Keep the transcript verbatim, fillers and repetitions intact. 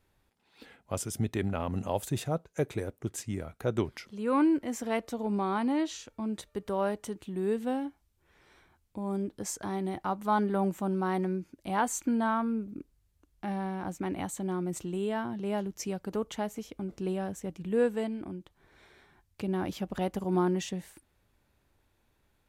Was es mit dem Namen auf sich hat, erklärt Lucia Carducci. Lion ist rätoromanisch und bedeutet Löwe und ist eine Abwandlung von meinem ersten Namen. Äh, also mein erster Name ist Lea, Lea Lucia Carducci heiße ich und Lea ist ja die Löwin und genau, ich habe rätoromanische